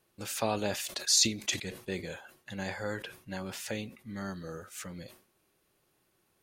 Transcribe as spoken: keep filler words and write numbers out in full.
The far left seemed to get bigger, and I heard now a faint murmur from it.